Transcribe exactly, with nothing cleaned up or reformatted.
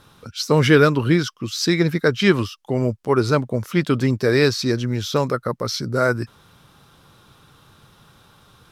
estão gerando riscos significativos, como, por exemplo, conflito de interesse e a diminuição da capacidade